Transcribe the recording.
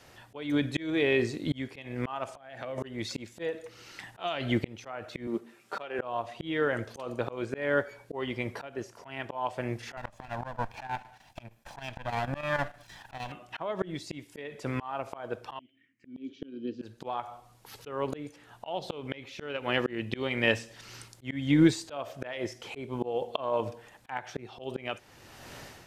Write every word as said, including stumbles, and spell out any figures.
What you would do is you can modify however you see fit. Uh, you can try to cut it off here and plug the hose there, or you can cut this clamp off and try to find a rubber cap and clamp it on there. Um, however you see fit to modify the pump to make sure that this is blocked thoroughly. Also make sure that whenever you're doing this, you use stuff that is capable of actually holding up